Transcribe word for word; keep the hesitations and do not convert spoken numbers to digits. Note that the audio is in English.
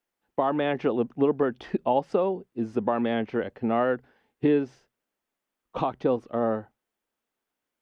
bar manager at Little Bird also is the bar manager at Canard. His cocktails are